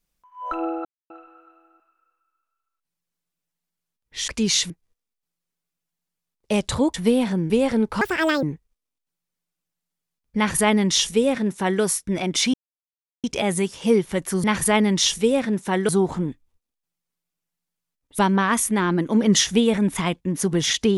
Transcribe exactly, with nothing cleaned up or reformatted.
Stisch. Er trug schweren, schweren Koffer allein. Nach seinen schweren Verlusten entschied er sich, Hilfe zu nach seinen schweren Verlusten war Maßnahmen, um in schweren Zeiten zu bestehen.